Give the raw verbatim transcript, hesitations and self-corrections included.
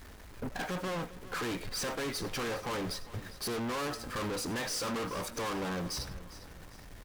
Apple Creek separates Victoria Point to the north from the next suburb of Thornlands.